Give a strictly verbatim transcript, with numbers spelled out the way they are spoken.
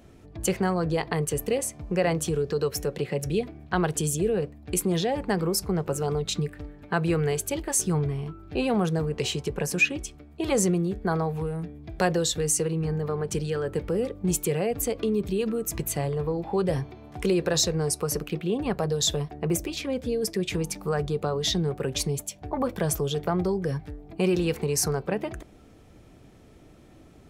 Технология антистресс гарантирует удобство при ходьбе, амортизирует и снижает нагрузку на позвоночник. Объемная стелька съемная, ее можно вытащить и просушить или заменить на новую. Подошва из современного материала тэ пэ эр не стирается и не требует специального ухода. Клеепрошивной способ крепления подошвы обеспечивает ей устойчивость к влаге и повышенную прочность. Обувь прослужит вам долго. Рельефный рисунок протектора